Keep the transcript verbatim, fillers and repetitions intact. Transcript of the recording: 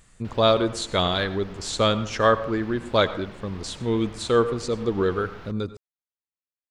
Clouded sky with the sun sharply reflected from the smooth surface of the river and the